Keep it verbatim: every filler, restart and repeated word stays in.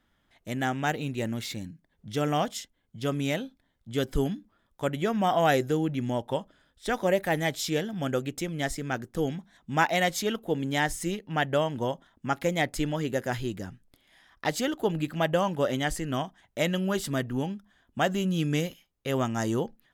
e nam mar Indian Ocean. Joloch, jomiel, jothum, kod joma oa e dhoudi moko chokore kanyachiel mondo gitim nyasi mag thum, ma en achiel kuom nyasi madongo ma Kenya timo higa ka higa. Achiel kuom gik madongo e nyasino en ng'wech maduong' madhi nyime e wang'ayo